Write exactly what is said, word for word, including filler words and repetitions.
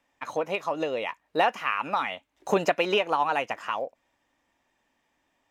อนาคตให้เขาเลยอ่ะแล้วถามหน่อยคุณจะไปเรียกร้องอะไรจากเขา